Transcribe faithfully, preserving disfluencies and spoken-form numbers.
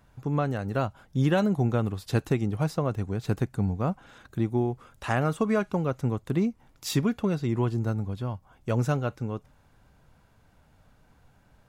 뿐만이 아니라 일하는 공간으로서 재택이 이제 활성화되고요. 재택근무가. 그리고 다양한 소비 활동 같은 것들이 집을 통해서 이루어진다는 거죠. 영상 같은 것